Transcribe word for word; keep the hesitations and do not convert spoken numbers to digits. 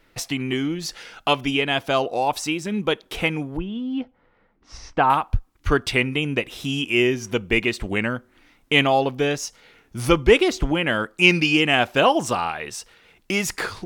news of the N F L offseason, but can we stop pretending that he is the biggest winner in all of this? The biggest winner in the N F L's eyes is clearly